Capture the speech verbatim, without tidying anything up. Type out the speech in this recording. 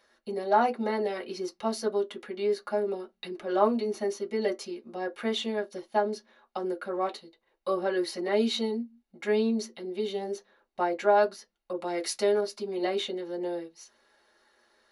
In a like manner, it is possible to produce coma and prolonged insensibility by a pressure of the thumbs on the carotid, or hallucination, dreams, and visions by drugs or by external stimulation of the nerves.